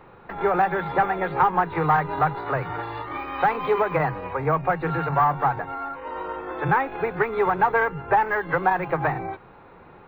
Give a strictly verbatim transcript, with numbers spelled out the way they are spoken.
Your letters telling us how much you like Lux Flakes. Thank you again for your purchases of our products. Tonight, we bring you another banner dramatic event.